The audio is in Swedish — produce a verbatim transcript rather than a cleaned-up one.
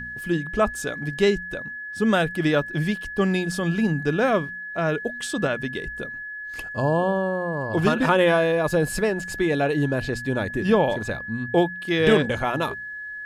flygplatsen vid gaten så märker vi att Victor Nilsson Lindelöf är också där vid gaten. Oh, och vi han, be- han är alltså en svensk spelare i Manchester United, ja, ska vi säga. Mm. Och, eh, dunderstjärna.